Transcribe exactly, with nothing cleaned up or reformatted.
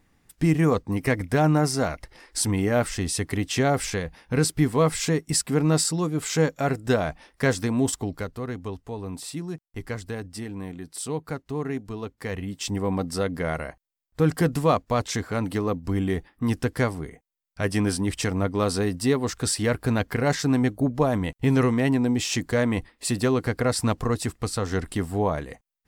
Вперед, никогда назад! Смеявшаяся, кричавшая, распевавшая и сквернословившая орда, каждый мускул которой был полон силы и каждое отдельное лицо которой было коричневым от загара. Только два падших ангела были не таковы. Один из них черноглазая девушка с ярко накрашенными губами и нарумяненными щеками сидела как раз напротив пассажирки в вуале.